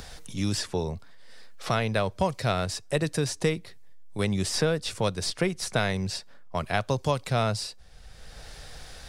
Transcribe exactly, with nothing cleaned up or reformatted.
useful. Find our podcast, Editor's Take, when you search for The Straits Times on Apple Podcasts,